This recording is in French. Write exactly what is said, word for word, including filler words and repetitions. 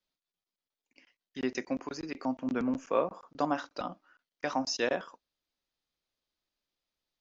Il était composé des cantons de Montfort, Dammartin, Garancières,